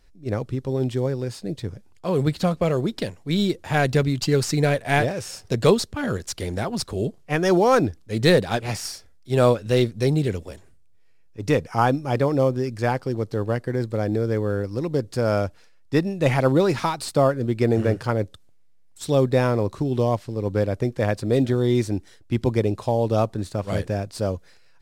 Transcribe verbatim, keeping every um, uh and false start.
you know, people enjoy listening to it. Oh, and we can talk about our weekend. We had W T O C night at yes. the Ghost Pirates game. That was cool. And they won. They did. I, yes. You know, they they needed a win. They did. I'm, I don't know the, exactly what their record is, but I know they were a little bit, uh, didn't, they had a really hot start in the beginning, mm-hmm. then kind of slowed down or cooled off a little bit. I think they had some injuries and people getting called up and stuff right. like that. So